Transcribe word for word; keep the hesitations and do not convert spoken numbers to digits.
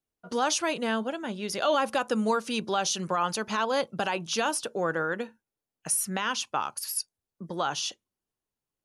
Blush right now, what am I using? Oh, I've got the Morphe blush and bronzer palette, but I just ordered a Smashbox blush